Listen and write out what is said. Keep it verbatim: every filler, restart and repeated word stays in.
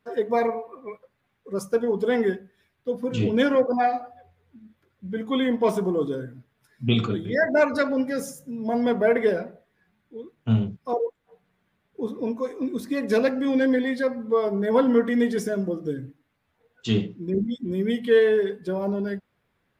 एक बार रास्ते पे उतरेंगे तो फिर उन्हें रोकना बिल्कुल ही इम्पॉसिबल हो जाएगा। बिल्कुल तो ये डर जब उनके मन में बैठ गया और उस, उनको उसकी एक झलक भी उन्हें मिली जब नेवल म्यूटिनी जिसे हम बोलते हैं जी, नेवी नेवी के जवानों ने